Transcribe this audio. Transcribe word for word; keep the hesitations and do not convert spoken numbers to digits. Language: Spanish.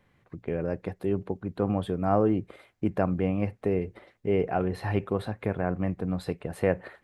porque de verdad que estoy un poquito emocionado y, y también este, eh, a veces hay cosas que realmente no sé qué hacer.